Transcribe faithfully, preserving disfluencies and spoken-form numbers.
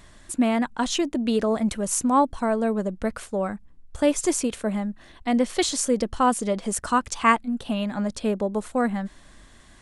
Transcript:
This man ushered the beetle into a small parlor with a brick floor, placed a seat for him, and officiously deposited his cocked hat and cane on the table before him.